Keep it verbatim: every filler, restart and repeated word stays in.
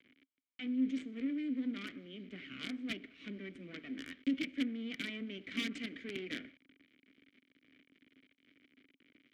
And you just literally will not need to have like hundreds more than that. Take it from me, I am a content creator.